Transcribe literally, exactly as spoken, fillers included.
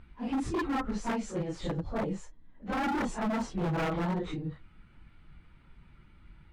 I can speak more precisely as to the place, though on this I must be in low latitude.